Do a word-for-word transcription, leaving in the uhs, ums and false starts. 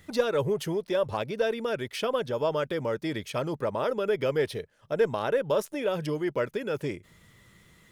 જ્યાં રહું છું ત્યાં ભાગીદારીમાં રિક્ષામાં જવા માટે મળતી રિક્ષાનું પ્રમાણ મને ગમે છે અને મારે બસની રાહ જોવી પડતી નથી.